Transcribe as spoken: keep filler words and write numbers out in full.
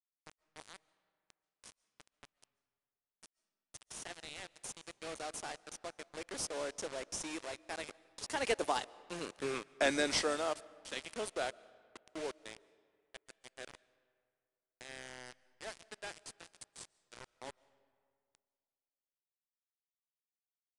seven a m Steven goes outside this fucking liquor store to like see, like, kind of, just kind of get the vibe. Mm-hmm. Mm-hmm. And then, sure enough, Shaky comes back, coordinate, and, and yeah, he did that.